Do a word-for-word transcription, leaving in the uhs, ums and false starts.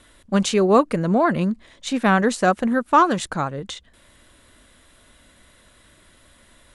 When she awoke in the morning, she found herself in her father's cottage.